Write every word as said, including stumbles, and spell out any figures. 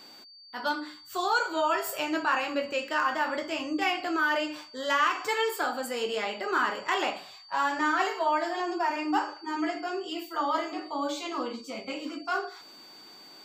അപ്പം four walls എന്ന് പറയുമ്പോഴത്തേക്ക് അത് അവിടുത്തെ എന്തായിട്ട് മാറി? ലാറ്ററൽ സർഫസ് ഏരിയ ആയിട്ട് മാറി അല്ലേ. നാല് വാളുകൾ എന്ന് പറയുമ്പോൾ നമ്മളിപ്പം ഈ ഫ്ലോറിന്റെ പോർഷൻ ഒഴിച്ചിട്ട് ഇതിപ്പം